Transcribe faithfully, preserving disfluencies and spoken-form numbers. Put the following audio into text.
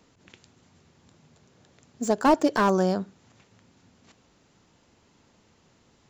закаты алые